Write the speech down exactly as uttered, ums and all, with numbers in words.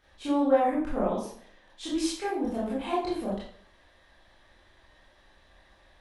She will wear her pearls. She'll be strewn with them from head to foot.